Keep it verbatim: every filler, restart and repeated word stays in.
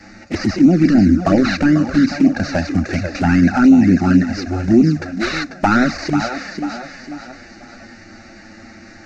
Es ist immer wieder ein Bausteinprinzip, das heißt, man fängt klein an, wir wollen es bunt, spaßig,